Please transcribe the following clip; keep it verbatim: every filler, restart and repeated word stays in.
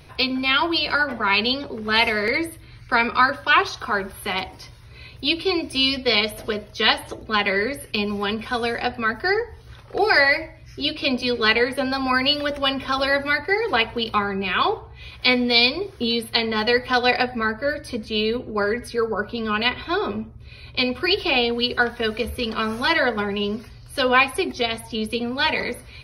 And now we are writing letters from our flashcard set. You can do this with just letters in one color of marker, or you can do letters in the morning with one color of marker like we are now, and then use another color of marker to do words you're working on at home. In pre-K, we are focusing on letter learning, so I suggest using letters.